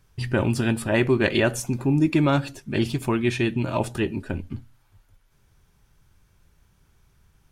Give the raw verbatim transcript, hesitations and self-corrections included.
Ich habe bei unseren Freiburger Ärzten kundig gemacht, welche Folgeschäden auftreten könnten.